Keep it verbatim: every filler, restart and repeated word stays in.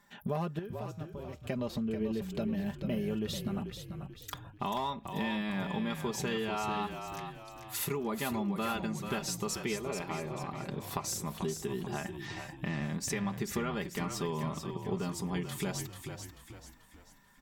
Vad har du fastnat på i veckan då som du vill lyfta med mig och lyssnarna? Ja, eh, om jag får säga frågan om världens bästa spelare har jag fastnat lite vid här. Eh, ser man till förra veckan så, och den som har gjort flest